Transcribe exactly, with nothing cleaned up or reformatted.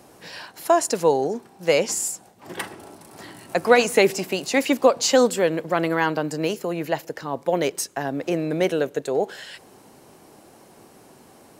First of all, this. A great safety feature. If you've got children running around underneath or you've left the car bonnet um, in the middle of the door,